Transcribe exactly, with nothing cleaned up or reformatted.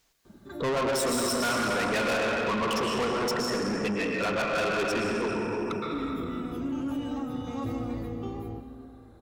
Toda zona está amurallada con ocho puertas que permiten la entrada al recinto.